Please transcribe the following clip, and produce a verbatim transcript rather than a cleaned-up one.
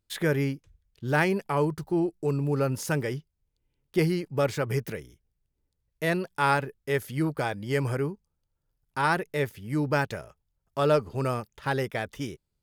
गरी लाइनआउटको उन्मूलनसँगै केही वर्षभित्रै एनआरएफयूका नियमहरू आरएफयूबाट अलग हुन थालेका थिए।